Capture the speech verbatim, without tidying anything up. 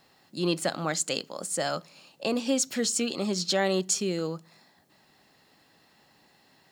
You need something more stable. So in his pursuit and his journey to